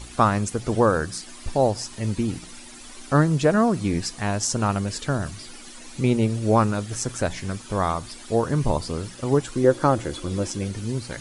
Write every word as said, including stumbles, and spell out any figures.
finds that the words pulse and beat are in general use as synonymous terms, meaning one of the succession of throbs or impulses of which we are conscious when listening to music.